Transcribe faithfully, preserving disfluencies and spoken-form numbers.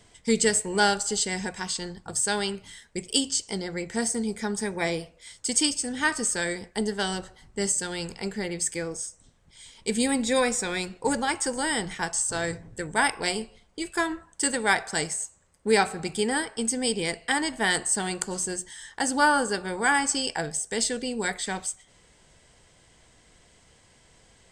who just loves to share her passion of sewing with each and every person who comes her way to teach them how to sew and develop their sewing and creative skills. If you enjoy sewing or would like to learn how to sew the right way, you've come to the right place. We offer beginner, intermediate and advanced sewing courses as well as a variety of specialty workshops